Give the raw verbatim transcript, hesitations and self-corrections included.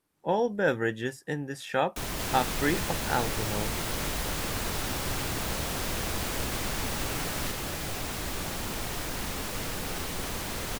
All beverages in this shop are free of alcohol.